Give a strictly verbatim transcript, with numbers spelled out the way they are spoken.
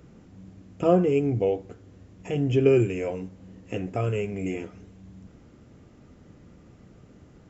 Tan Eng Bock Angela Liong and Tan Eng Liang